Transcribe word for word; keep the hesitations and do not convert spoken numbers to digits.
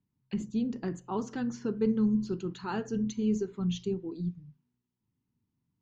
Es dient als Ausgangsverbindung zur Totalsynthese von Steroiden.